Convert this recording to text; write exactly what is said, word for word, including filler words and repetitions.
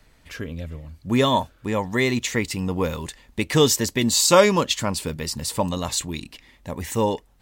treating everyone. We are. We are really treating the world, because there's been so much transfer business from the last week that we thought,